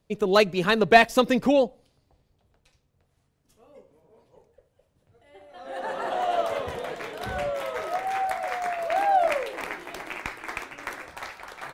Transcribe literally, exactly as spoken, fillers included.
Make the leg behind the back something cool.